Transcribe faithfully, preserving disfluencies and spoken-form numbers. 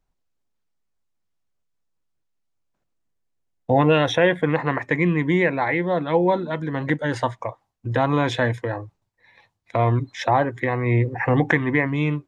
هو انا شايف ان احنا محتاجين نبيع لعيبه الاول قبل ما نجيب اي صفقه، ده اللي انا شايفه يعني. فمش عارف يعني احنا ممكن نبيع مين